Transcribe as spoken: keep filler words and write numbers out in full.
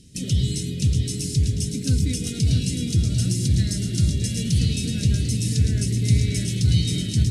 Because we want to launch new products and uh, we've been sitting behind our computer every day and like